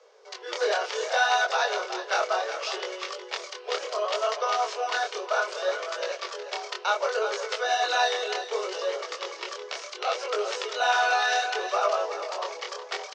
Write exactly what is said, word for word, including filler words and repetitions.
ìwé Áfíríkà báyọ̀ ló ká báyọ̀ ṣe. Mo ní mọ̀ ọlọ́kọ́ fún ẹ tó bá fẹ́ràn rẹ̀. Àbọ̀dọ̀ sí fẹ́ láyé lẹ́kọ̀ọ́ jẹ́. Lọ́tún lọ sí lára ẹ tó bá wà wọ̀.